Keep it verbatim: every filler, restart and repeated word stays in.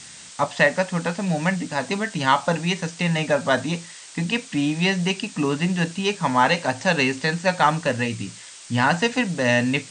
Upside का छोटा सा मूवमेंट दिखाती है, बट यहाँ पर भी ये सस्टेन नहीं कर पाती है क्योंकि प्रीवियस डे की क्लोजिंग जो थी एक हमारे एक अच्छा रेजिस्टेंस का काम कर रही थी। यहाँ से फिर